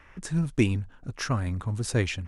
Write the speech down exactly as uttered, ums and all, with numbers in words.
to have been a trying conversation.